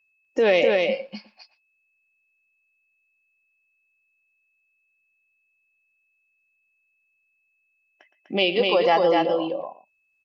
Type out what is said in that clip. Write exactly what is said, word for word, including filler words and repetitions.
对对，每个国家都有。